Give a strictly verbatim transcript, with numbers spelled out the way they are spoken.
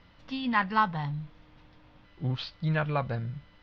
Ústí nad Labem. Ústí nad Labem.